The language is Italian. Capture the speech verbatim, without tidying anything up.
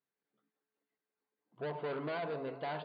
può formare metastasi